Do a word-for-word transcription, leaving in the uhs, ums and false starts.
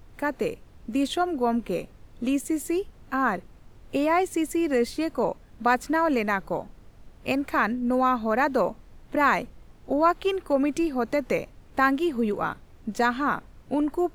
ᱠᱟᱛᱮ ᱫᱤᱥᱚᱢ ᱜᱚᱢᱠᱮ, ᱞᱤᱥᱤᱥᱤ ᱟᱨ ᱮ ᱟᱭ ᱥᱤ ᱥᱤ ᱨᱟᱹᱥᱤᱭᱟᱹ ᱠᱚ ᱵᱟᱪᱷᱱᱟᱣ ᱞᱮᱱᱟ ᱠᱚ, ᱮᱱᱠᱷᱟᱱ ᱱᱚᱣᱟ ᱦᱚᱨᱟ ᱫᱚ ᱯᱨᱟᱭ ᱳᱣᱟᱠᱤᱱ ᱠᱚᱢᱤᱴᱤ ᱦᱚᱛᱮᱛᱮ ᱛᱟᱸᱜᱤ ᱦᱩᱭᱩᱜᱼᱟ, ᱡᱟᱦᱟᱸ ᱩᱱᱠᱩ